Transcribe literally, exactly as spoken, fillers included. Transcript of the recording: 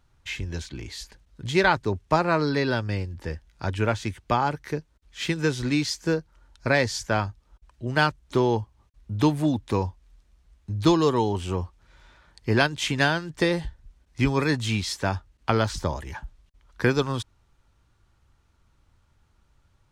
Schindler's List. Girato parallelamente a Jurassic Park, Schindler's List resta un atto dovuto, doloroso e lancinante di un regista alla storia. Credo non